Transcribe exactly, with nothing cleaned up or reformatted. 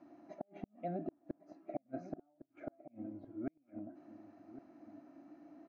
In the distance came the sound of trains ringing.